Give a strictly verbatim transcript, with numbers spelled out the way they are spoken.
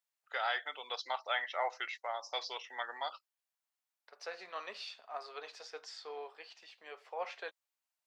geeignet und das macht eigentlich auch viel Spaß. Hast du das schon mal gemacht? Tatsächlich noch nicht. Also wenn ich das jetzt so richtig mir vorstelle,